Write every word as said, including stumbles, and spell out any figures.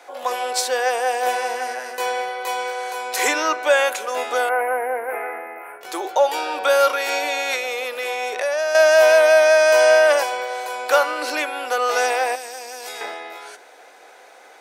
Mangche thil pek luber du omberini e kan hlim na le